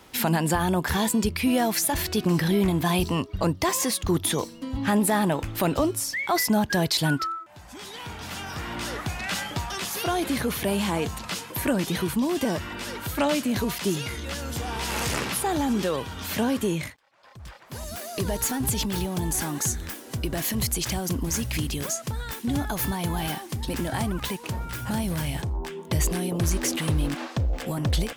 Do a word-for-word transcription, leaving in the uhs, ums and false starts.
Von Hansano grasen die Kühe auf saftigen grünen Weiden. Und das ist gut so. Hansano, von uns aus Norddeutschland. Freu dich auf Freiheit. Freu dich auf Mode. Freu dich auf dich. Zalando. Freu dich. Über zwanzig Millionen Songs. Über fünfzigtausend Musikvideos. Nur auf MyWire. Mit nur einem Klick. MyWire. Das neue Musikstreaming. One Click.